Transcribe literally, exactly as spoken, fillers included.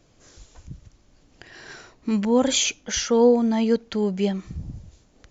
борщ шоу на ютубе